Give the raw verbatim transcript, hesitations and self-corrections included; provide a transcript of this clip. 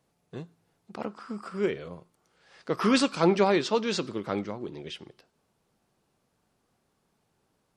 네? 바로 그, 그거예요. 그러니까 그것을 강조하여 서두에서부터 그걸 강조하고 있는 것입니다.